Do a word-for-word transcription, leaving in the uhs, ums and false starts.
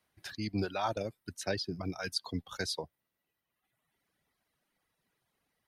getriebene Lader bezeichnet man als Kompressor.